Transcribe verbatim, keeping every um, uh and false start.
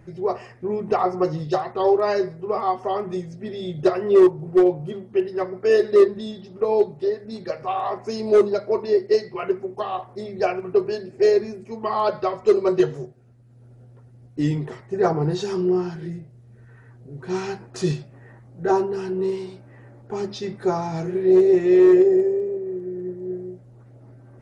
Tu vois, nous dans ma jataura, nous avons des spirits, Daniel, Gil, Petit Yacoupé, Lendi, Giblo, Gedi, Gata, Simon, Yacode, et Guadefuka, il y a de Ben Ferris, Juma, Dafton Mandevu. In Catria Manesha Mari, Gatti, Danane, Pachicare.